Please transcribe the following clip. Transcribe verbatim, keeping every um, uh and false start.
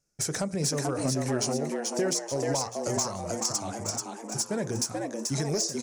If a company's over one hundred years old, there's a lot of drama to talk about. It's been a good time. You can listen.